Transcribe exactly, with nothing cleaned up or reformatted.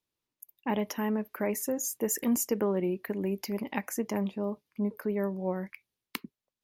At a time of crisis, this instability could lead to an accidental nuclear war.